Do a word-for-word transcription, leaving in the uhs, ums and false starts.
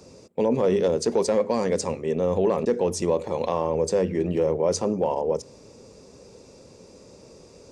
我諗喺誒即係國際關係嘅層面啦，好難一個字話強硬或者係軟弱或者親華或者。